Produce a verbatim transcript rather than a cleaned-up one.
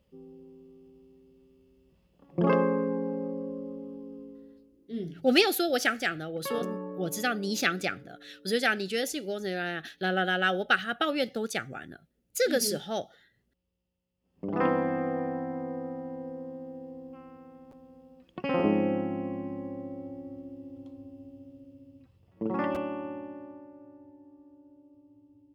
嗯，我没有说我想讲的，我说我知道你想讲的，我就讲你觉得是有工程啦啦啦啦，我把他抱怨都讲完了。这个时候，嗯、